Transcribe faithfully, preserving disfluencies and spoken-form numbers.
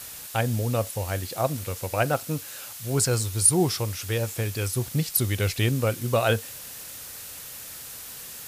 einen Monat vor Heiligabend oder vor Weihnachten, wo es ja sowieso schon schwer fällt, der Sucht nicht zu widerstehen, weil überall